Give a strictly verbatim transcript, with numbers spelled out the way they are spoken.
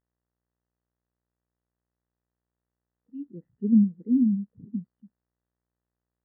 Трейлер фильма «Временные трудности».